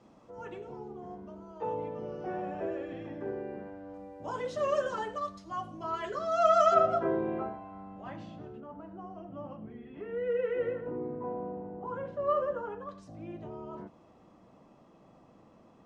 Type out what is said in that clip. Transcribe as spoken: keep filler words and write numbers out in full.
Why should I not love my love? Why should not my love love me? Why should I not speed up?